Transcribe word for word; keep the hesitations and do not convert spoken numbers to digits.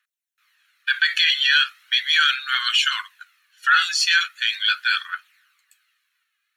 De pequeña vivió en Nueva York, Francia e Inglaterra.